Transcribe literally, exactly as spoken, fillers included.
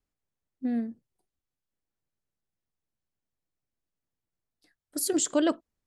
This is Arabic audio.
مم. بصي، مش كل